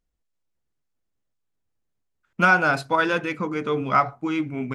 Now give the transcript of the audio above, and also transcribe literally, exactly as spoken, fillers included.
ना ना, स्पॉइलर देखोगे तो आप पूरी